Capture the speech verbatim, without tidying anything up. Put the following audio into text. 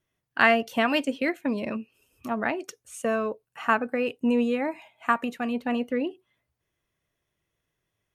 I can't wait to hear from you. All right. So have a great new year. Happy twenty twenty-three.